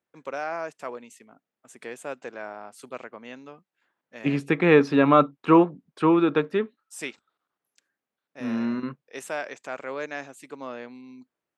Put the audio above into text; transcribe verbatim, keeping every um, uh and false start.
temporada está buenísima. Así que esa te la súper recomiendo. Eh, ¿Dijiste que se llama True, True Detective? Sí. Eh, mm. Esa está re buena, es así como de un